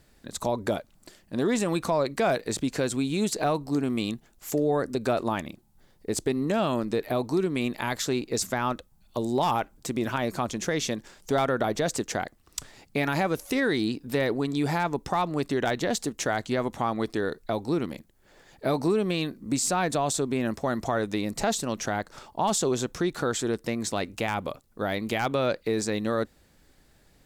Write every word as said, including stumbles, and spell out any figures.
It's called gut. And the reason we call it gut is because we use L-glutamine for the gut lining. It's been known that L-glutamine actually is found a lot to be in high concentration throughout our digestive tract. And I have a theory that when you have a problem with your digestive tract, you have a problem with your L-glutamine. L-glutamine, besides also being an important part of the intestinal tract, also is a precursor to things like GABA, right? And GABA is a neuro